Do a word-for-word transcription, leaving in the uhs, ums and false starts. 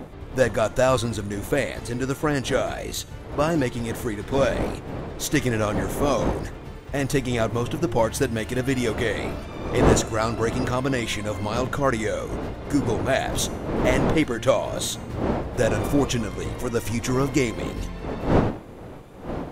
that got thousands of new fans into the franchise by making it free to play, sticking it on your phone, and taking out most of the parts that make it a video game. In this groundbreaking combination of mild cardio, Google Maps, and paper toss, that unfortunately for the future of gaming,